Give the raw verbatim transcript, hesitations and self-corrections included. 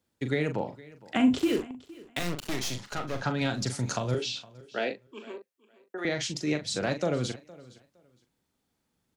degradable and cute. And cute. She's, they're coming out in different colors, right? Mm-hmm. Reaction to the episode. I thought it was.